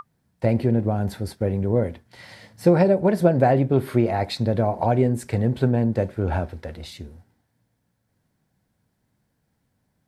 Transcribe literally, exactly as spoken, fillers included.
Thank you in advance for spreading the word. So Heather, what is one valuable free action that our audience can implement that will help with that issue?